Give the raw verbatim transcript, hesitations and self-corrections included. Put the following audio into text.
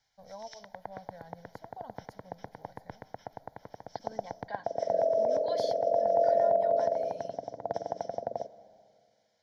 영화 보는 거 좋아하세요? 아니면 친구랑 같이 보는 거 좋아하세요? 저는 약간 그 울고 싶은 그런 영화들